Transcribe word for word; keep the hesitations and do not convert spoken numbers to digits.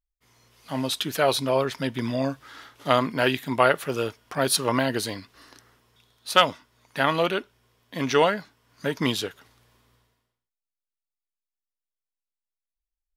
almost two thousand dollars, maybe more. Um, now you can buy it for the price of a magazine. So, download it, enjoy, make music.